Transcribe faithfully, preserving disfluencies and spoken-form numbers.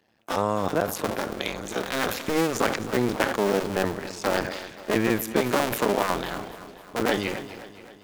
Oh, that's what that means. It kind of feels like it brings back old memories. So it, it's been gone for a while now. What about you?